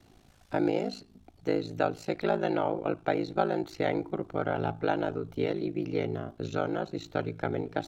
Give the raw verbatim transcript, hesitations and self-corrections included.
A més, des del segle dinou el País Valencià incorpora la Plana d'Utiel i Villena, zones històricament castellanes.